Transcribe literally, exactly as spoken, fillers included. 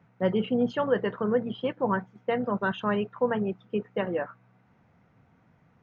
La définition doit être modifiée pour un système dans un champ électromagnétique extérieur.